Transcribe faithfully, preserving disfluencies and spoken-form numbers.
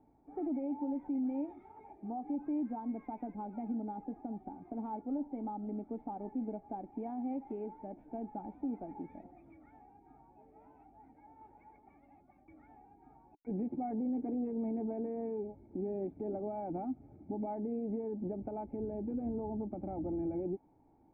तो देख police team ने मौके से जान बचाकर भागना ही मुनासिब समझा। फिलहाल पुलिस ने मामले में कुछ आरोपी गिरफ्तार किया है, केस दर्ज कर जांच शुरू कर दी है। जिस पार्टी ने करीब एक महीने पहले ये स्टे लगवाया था, वो पार्टी ये जब तलाक खेल रहे थे तो इन लोगों पर पथराव करने लगे।